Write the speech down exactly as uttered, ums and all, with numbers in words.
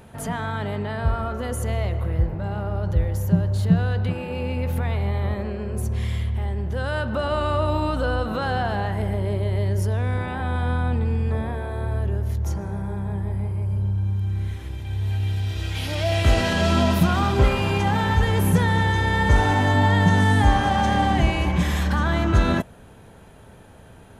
Turning of the sacred bow, there's such a difference, and the both of us are running out of time. Hail from the other side, I'm a